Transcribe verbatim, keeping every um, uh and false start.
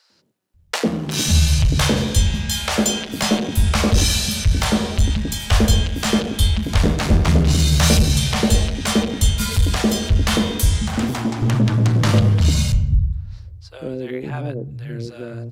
So there you have it. There's a